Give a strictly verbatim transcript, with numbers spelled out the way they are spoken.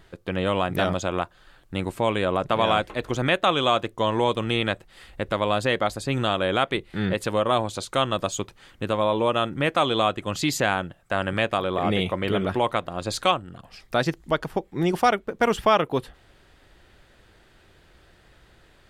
ne jollain tämmöisellä niin kuin foliolla. Tavallaan, että et kun se metallilaatikko on luotu niin, että et tavallaan se ei päästä signaaleja läpi, mm. että se voi rauhassa skannata sut, niin tavallaan luodaan metallilaatikon sisään tämmöinen metallilaatikko, niin, millä kyllä. me blokataan se skannaus. Tai sitten vaikka niin kuin far, perusfarkut.